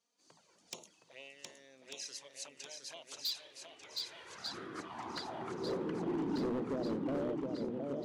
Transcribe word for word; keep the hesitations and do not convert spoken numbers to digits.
And this is what sometimes happens.